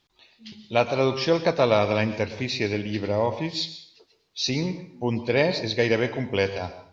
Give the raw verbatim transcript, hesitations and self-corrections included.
La traducció al català de la interfície de LibreOffice cinc punt tres és gairebé completa.